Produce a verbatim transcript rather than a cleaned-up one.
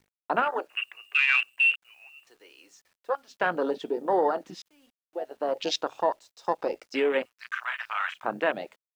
And I want to these to understand a little bit more and to see whether they're just a hot topic during the coronavirus pandemic,